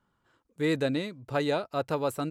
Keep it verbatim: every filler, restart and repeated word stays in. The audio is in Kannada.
ವೇದನೆ, ಭಯ ಅಥವಾ